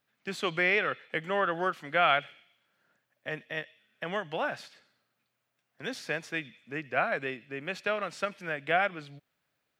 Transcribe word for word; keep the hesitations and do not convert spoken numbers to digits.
disobeyed or ignored a word from God and, and, and weren't blessed. In this sense, they, they died. They, they missed out on something that God was